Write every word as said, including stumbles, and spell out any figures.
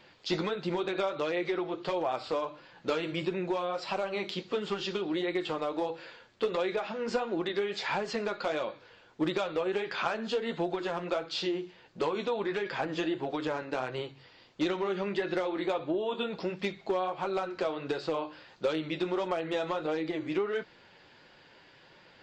지금은 디모데가 너에게로부터 와서 너희 믿음과 사랑의 기쁜 소식을 우리에게 전하고 또 너희가 항상 우리를 잘 생각하여 우리가 너희를 간절히 보고자 함같이 너희도 우리를 간절히 보고자 한다 하니 이러므로 형제들아 우리가 모든 궁핍과 환난 가운데서 너희 믿음으로 말미암아 너에게 위로를